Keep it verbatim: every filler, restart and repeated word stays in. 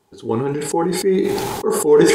It's one hundred forty feet or forty